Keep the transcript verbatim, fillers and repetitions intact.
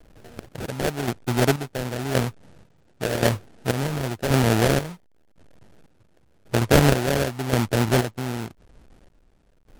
sababu ukijaribu kuangalia wanyama walikuwa na mazara walikuwa na mazara bila mpangilio, lakini